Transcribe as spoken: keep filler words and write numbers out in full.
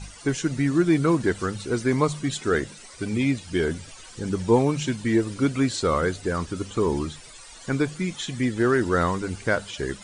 There should be really no difference, as they must be straight, the knees big, and the bones should be of goodly size down to the toes, and the feet should be very round and cat-shaped.